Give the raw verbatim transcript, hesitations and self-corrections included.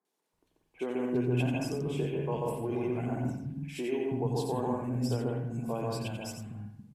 During the chancellorship of William Hunt, Shield was foreign minister and vice chancellor.